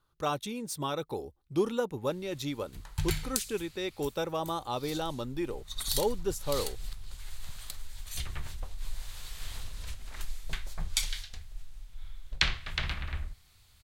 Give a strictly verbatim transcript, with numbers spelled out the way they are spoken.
પ્રાચીન સ્મારકો, દુર્લભ વન્ય જીવન, ઉત્કૃષ્ટ રીતે કોતરવામાં આવેલાં મંદિરો, બૌદ્ધ સ્થળો.